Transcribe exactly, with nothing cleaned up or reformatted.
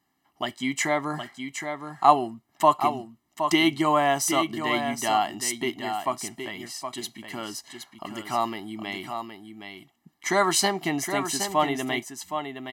Like you, Trevor. Like you, Trevor. I will fucking, I will fucking dig your ass dig up the day you die and spit in your fucking face just because of the comment you made. Comment you made. Trevor Simpkins Trevor thinks Simpkins it's funny to make it's funny to make